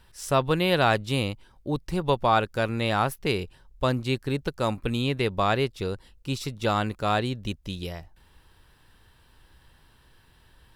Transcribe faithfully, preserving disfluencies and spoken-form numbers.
सभनें राज्यें उत्थै बपार करने आस्तै पंजीकृत कंपनियें दे बारे च किश जानकारी दित्ती ऐ।